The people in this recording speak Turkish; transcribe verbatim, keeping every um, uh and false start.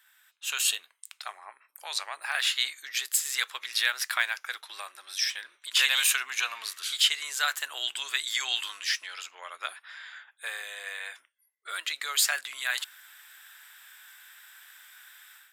Söz senin. Tamam. O zaman her şeyi ücretsiz yapabileceğimiz kaynakları kullandığımızı düşünelim. İçeriğin, deneme sürümü canımızdır. İçeriğin zaten olduğu ve iyi olduğunu düşünüyoruz bu arada. Ee, önce görsel dünya